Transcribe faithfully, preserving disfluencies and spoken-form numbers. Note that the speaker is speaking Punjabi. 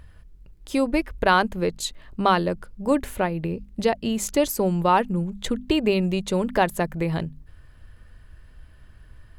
ਕਿਊਬੈਕ ਪ੍ਰਾਂਤ ਵਿੱਚ, ਮਾਲਕ ਗੁੱਡ ਫ੍ਰਾਈਡੇ ਜਾਂ ਈਸਟਰ ਸੋਮਵਾਰ ਨੂੰ ਛੁੱਟੀ ਦੇਣ ਦੀ ਚੋਣ ਕਰ ਸਕਦੇ ਹਨ।